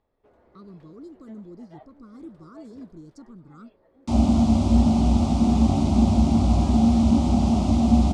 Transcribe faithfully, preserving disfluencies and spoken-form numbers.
அவன் பவுலிங் பண்ணும்போது எப்ப பாரு பாலையே இப்படி எச்ச பண்றான்.